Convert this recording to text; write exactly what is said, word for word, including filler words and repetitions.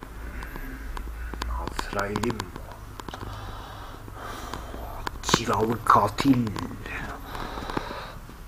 Asra i limbo. Kira hva til.